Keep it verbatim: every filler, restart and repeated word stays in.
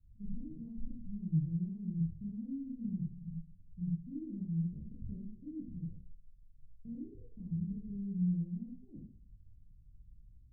Without loss of time, the lion climbed the mountain and soon arrived at the place indicated, only to find that there was no one on site.